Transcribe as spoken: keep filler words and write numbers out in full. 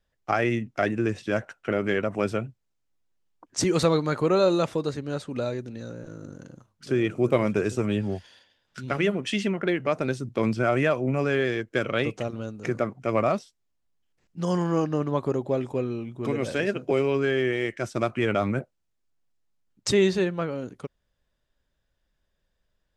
Ay, Ailes Jack, creo que era, puede ser. Sí, o sea, me me acuerdo la, la foto así medio azulada que tenía de, Sí, de- del justamente ese ejército. mismo. Había Ujú. muchísimos creepypasta en ese entonces. Había uno de Terrake, Totalmente. que, ¿te, te acordás? No, no, no, no, no me acuerdo cuál, cuál, cuál era ¿Conocés el ese. juego de cazar a pie grande? Sí, sí, me acuerdo.